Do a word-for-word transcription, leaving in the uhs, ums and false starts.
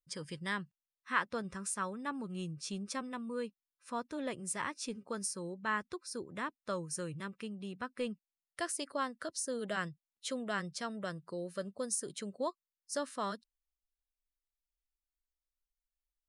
chở Việt Nam. Hạ tuần tháng sáu năm một nghìn chín trăm năm mươi, Phó Tư lệnh Dã chiến quân số ba Túc Dụ đáp tàu rời Nam Kinh đi Bắc Kinh. Các sĩ quan cấp sư đoàn, trung đoàn trong đoàn cố vấn quân sự Trung Quốc do Phó